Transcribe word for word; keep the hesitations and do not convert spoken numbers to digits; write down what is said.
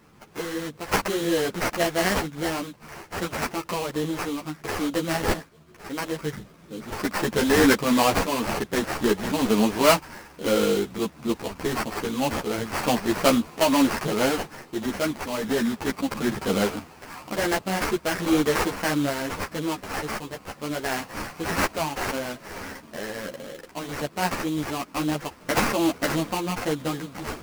euh, parce que euh, l'esclavage, eh bien, ça existe encore de nos jours. Hein. C'est dommage, c'est malheureux. Cette année, la commémoration, je ne sais pas ici à Dijon, nous allons le voir, euh, doit, doit porter essentiellement sur la résistance des femmes pendant l'esclavage et des femmes qui ont aidé à lutter contre l'esclavage. On n'en a pas assez parlé de ces femmes, justement, parce qu'elles sont battues pendant la résistance. Euh, euh, on ne les a pas assez mises en, en avant. Elles, sont, elles ont tendance à être dans l'oubli.